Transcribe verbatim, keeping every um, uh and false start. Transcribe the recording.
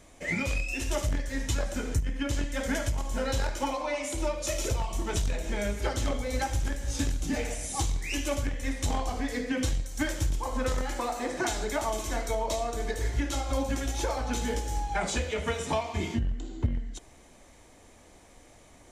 Look, it's the fitness lesson. If you think of hip hop to the left, can't waste up, check it out for a second. Got your way, that bitch, yes. It's the fitness part of it. If you fit up to the right, but this time to get on, can't go all in it. You don't know you're in charge of it. Now check your friend's heartbeat.